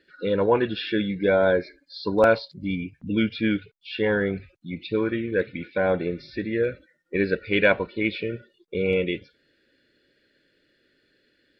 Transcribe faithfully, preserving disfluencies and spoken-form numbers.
and I wanted to show you guys Celeste, the Bluetooth sharing utility that can be found in Cydia. It is a paid application, and it's